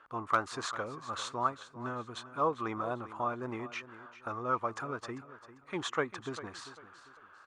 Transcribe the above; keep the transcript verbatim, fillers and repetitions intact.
Don Francisco, a slight, nervous, elderly man of high lineage and low vitality, came straight to business.